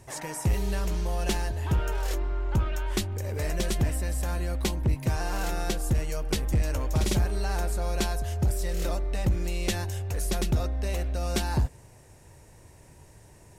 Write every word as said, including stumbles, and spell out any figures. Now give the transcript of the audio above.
Es que se enamoran, bebé, no es necesario complicarse. Yo prefiero pasar las horas haciéndote mía, besándote toda.